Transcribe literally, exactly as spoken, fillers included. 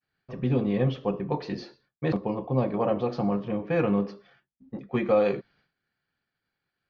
Alati pidu nii M-spordi boksis, meeskond polnud kunagi varem Saksamaal triumfeerunud, kui ka